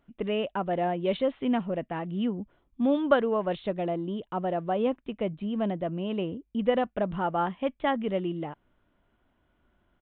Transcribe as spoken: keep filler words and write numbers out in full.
ತ್ರೆ ಅವರ ಯಶಸ್ಸಿನ ಹೊರತಾಗಿಯೂ, ಮುಂಬರುವ ವರ್ಷಗಳಲ್ಲಿ ಅವರ ವೈಯಕ್ತಿಕ ಜೀವನದ ಮೇಲೆ ಇದರ ಪ್ರಭಾವ ಹೆಚ್ಚಾಗಿರಲಿಲ್ಲ.